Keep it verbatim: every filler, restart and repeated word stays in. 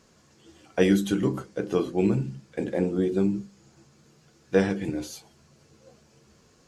I used to look at those women and envy them their happiness.